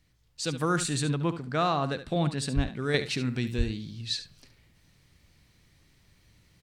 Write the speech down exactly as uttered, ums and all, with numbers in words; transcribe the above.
some verses in the book of God that point us in that direction would be these.